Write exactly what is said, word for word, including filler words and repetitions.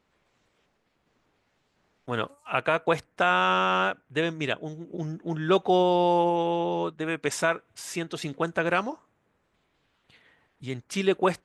Bueno, acá cuesta, deben, mira, un, un- un loco debe pesar ciento cincuenta gramos y en Chile cuesta